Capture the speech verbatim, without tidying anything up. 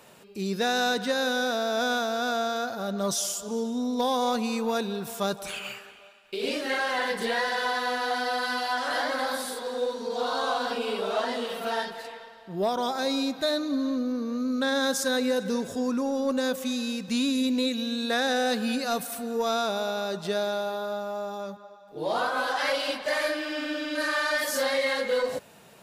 إذا جاء نصر الله والفتح إذا جاء نصر الله والفتح ورأيت الناس يدخلون في دين الله أفواجا ورأيت الناس يدخلون